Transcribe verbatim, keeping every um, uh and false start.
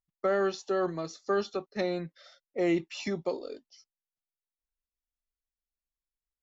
barrister must first obtain a pupillage.